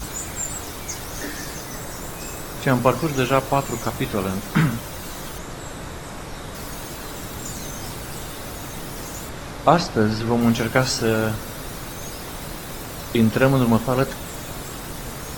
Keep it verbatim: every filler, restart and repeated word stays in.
Și am parcurs deja patru capitole. Astăzi vom încerca să intrăm în următoarele